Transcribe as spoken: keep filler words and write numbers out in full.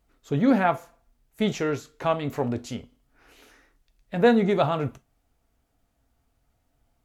So you have features coming from the team. And then you give one hundred